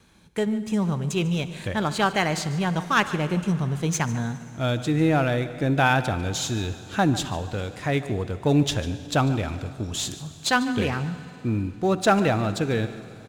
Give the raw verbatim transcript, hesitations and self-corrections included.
跟听众朋友们见面。那老师要带来什么样的话题来跟听众朋友们分享呢？呃，今天要来跟大家讲的是汉朝的开国的功臣张良的故事。张良，嗯，不过张良啊，这个人